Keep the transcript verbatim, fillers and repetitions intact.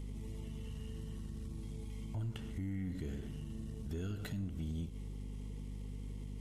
und Hügel wirken wie